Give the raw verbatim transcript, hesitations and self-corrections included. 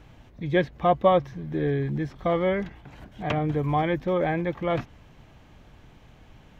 You just pop out the, this cover around the monitor and the cluster.